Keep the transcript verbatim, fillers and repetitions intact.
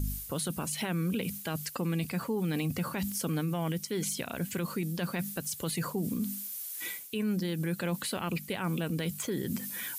på så pass hemligt att kommunikationen inte skett som den vanligtvis gör för att skydda skeppets position. Indyr brukar också alltid anlända i tid